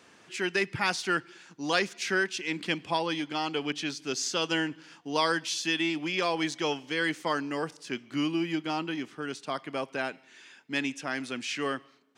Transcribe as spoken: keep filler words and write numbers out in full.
They pastor Life Church in Kampala, Uganda, which is the southern large city. We always go very far north to Gulu, Uganda. You've heard us talk about that many times, I'm sure.